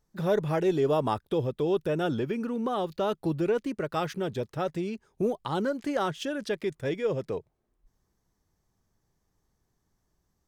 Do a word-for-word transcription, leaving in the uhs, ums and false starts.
ઘર ભાડે લેવા માંગતો હતો તેના લિવિંગ રૂમમાં આવતા કુદરતી પ્રકાશના જથ્થાથી હું આનંદથી આશ્ચર્યચકિત થઈ ગયો હતો.